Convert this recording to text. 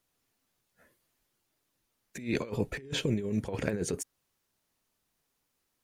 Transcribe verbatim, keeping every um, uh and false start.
Die Europäische Union braucht eine Sozialpolitik.